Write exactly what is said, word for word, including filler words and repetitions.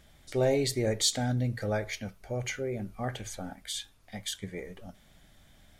Displays the outstanding collection of pottery and artifacts excavated on it.